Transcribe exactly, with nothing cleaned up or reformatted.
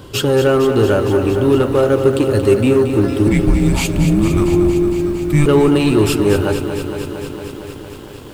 شاعرانو د راټولېدو لپاره پکې ادبي او کلتوري رونې یو شمېر